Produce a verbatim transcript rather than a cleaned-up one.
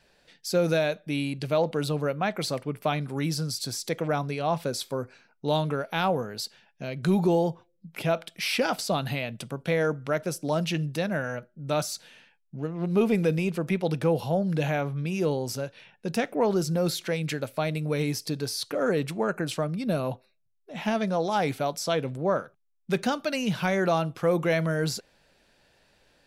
so that the developers over at Microsoft would find reasons to stick around the office for longer hours. Uh, Google kept chefs on hand to prepare breakfast, lunch, and dinner, thus re- removing the need for people to go home to have meals. Uh, the tech world is no stranger to finding ways to discourage workers from, you know, having a life outside of work. The company hired on programmers